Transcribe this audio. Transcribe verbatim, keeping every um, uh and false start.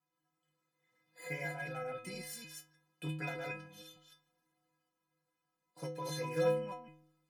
Gea el artis, tu planalmos. O Poseidón,